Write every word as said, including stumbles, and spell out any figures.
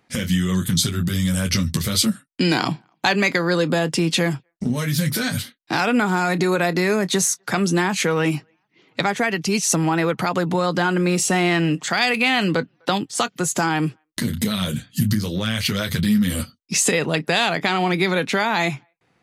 Have you ever considered being an adjunct professor? No. I'd make a really bad teacher. Why do you think that? I don't know how I do what I do. It just comes naturally. If I tried to teach someone, it would probably boil down to me saying, try it again, but don't suck this time. Good God, you'd be the Lash of academia. You say it like that, I kind of want to give it a try.